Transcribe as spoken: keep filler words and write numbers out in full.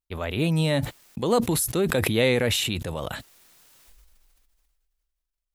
и варенья была пустой, как я и рассчитывала.